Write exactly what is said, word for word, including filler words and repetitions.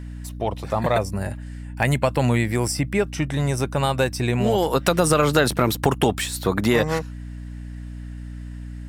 спорта там разные. Они потом и велосипед чуть ли не законодатели мод. Ну, тогда зарождались прям спортобщества, где... Uh-huh.